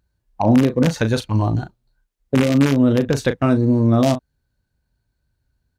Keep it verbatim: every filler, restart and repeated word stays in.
அவங்களே கூட சஜஸ்ட் பண்ணுவாங்க. இது வந்து உங்கள் லேட்டஸ்ட் டெக்னாலஜினால